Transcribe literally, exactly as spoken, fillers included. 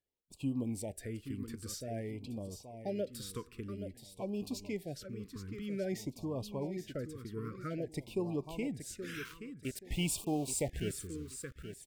humans are taking humans to decide, you know, how not to stop killing you. I mean, just give us more time. Be nicer to us while we try to figure out how not to kill your kids. It's peaceful separatism.